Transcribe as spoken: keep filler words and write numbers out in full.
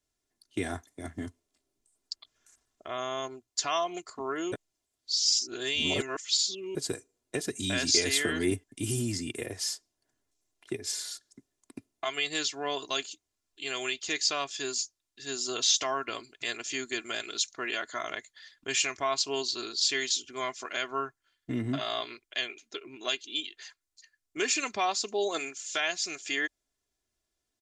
Yeah, yeah, yeah. Um, Tom Cruise. It's a it's an easy S for me. Easy S. Yes. I mean, his role, like, you know, when he kicks off his his uh, stardom in A Few Good Men is pretty iconic. Mission Impossible is a series that's been going on forever. Mm-hmm. Um, and like he, Mission Impossible and Fast and Furious